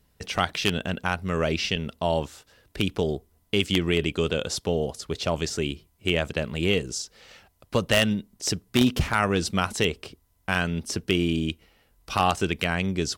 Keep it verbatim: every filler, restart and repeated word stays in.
attraction and admiration of people if you're really good at a sport, which obviously he evidently is. But then to be charismatic and to be part of the gang as